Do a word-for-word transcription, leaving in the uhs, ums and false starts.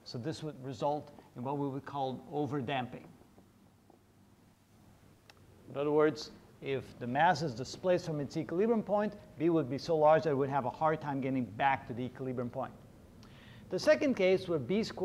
So this would result in what we would call overdamping. In other words, if the mass is displaced from its equilibrium point, B would be so large that it would have a hard time getting back to the equilibrium point. The second case where B squared